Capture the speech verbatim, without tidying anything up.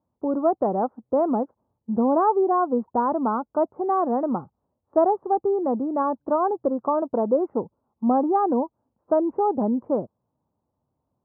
પૂર્વ તરફ તેમજ ધોળાવીરા વિસ્તારમાં કચ્છના રણમાં સરસ્વતી નદીના ત્રણ ત્રિકોણ પ્રદેશો મળ્યાનું સંશોધન છે.